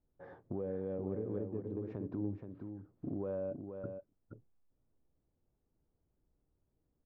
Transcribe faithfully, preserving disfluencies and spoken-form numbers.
وريد ديد ريدمشن اتنين و